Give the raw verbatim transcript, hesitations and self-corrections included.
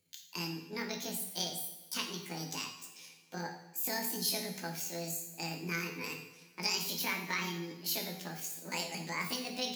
Um, not because it's technically a debt, but sourcing Sugar Puffs was a nightmare. I don't know if you tried buying Sugar Puffs lately, but I think the big